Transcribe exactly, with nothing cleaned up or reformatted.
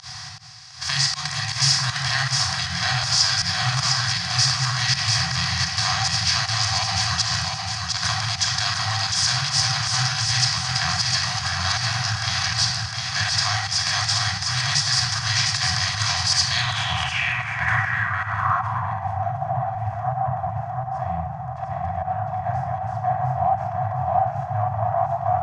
Facebook and Instagram accounts like Meta says the unearthed misinformation campaign tied to China's law enforcement. The company took down more than seventy-seven hundred Facebook accounts and over nine hundred pages. Meta tied its accounts to a previous disinformation campaign called Spam.